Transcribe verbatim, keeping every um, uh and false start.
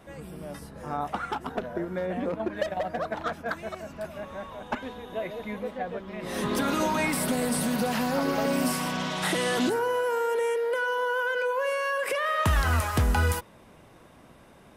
हाँ तूने excuse me through the wastelands, through the highways, and on and on we'll go.